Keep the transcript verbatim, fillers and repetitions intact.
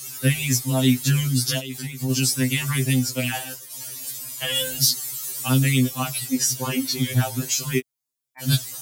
these bloody doomsday people just think everything's bad. And, I mean, I can explain to you how literally